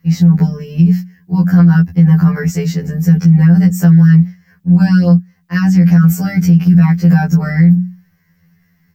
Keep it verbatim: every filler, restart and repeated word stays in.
foundational belief will come up in the conversations. And so to know that someone will, as your counselor, take you back to God's word